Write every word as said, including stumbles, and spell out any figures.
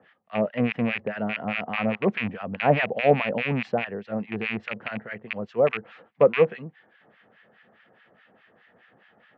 uh, anything like that on, on, a, on a roofing job. And I have all my own siders. I don't use any subcontracting whatsoever. But roofing